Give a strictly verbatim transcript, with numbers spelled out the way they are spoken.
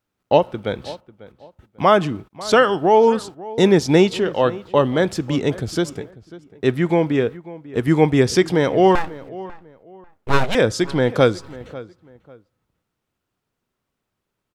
off the bench. Mind you, certain roles in its nature are, are meant to be inconsistent. If you're gonna be a if you're gonna be a six man or yeah, six man, cause